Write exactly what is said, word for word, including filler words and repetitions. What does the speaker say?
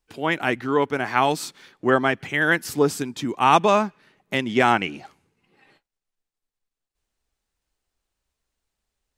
point, I grew up in a house where my parents listened to ABBA and Yanni.